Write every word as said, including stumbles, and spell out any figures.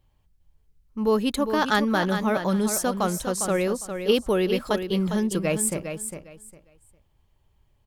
বহি থকা আন মানুহৰ অনুচ্চ কণ্ঠস্বৰেও এই পৰিৱেশত ইন্ধন যোগাইছে